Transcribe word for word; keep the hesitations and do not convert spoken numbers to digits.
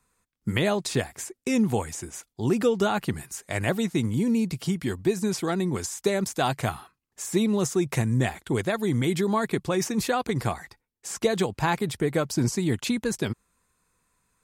Mail checks, invoices, legal documents, and everything you need to keep your business running with Stamps dot com. Seamlessly connect with every major marketplace and shopping cart. Schedule package pickups and see your cheapest and